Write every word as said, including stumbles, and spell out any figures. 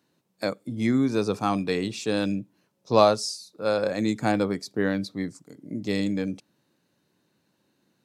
uh, use as a foundation, plus uh, any kind of experience we've gained in